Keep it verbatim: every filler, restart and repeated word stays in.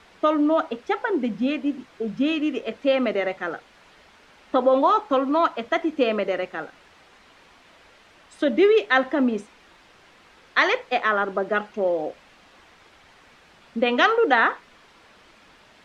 tolno e capanɗe jeeɗiɗi e jeeɗiɗi e temedere kala toɓo ngo tolno e tati temedere kala so diwi alkamis alet e alarba gartowo nde ganduɗa